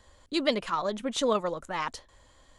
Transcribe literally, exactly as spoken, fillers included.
You've been to college, but she'll overlook that.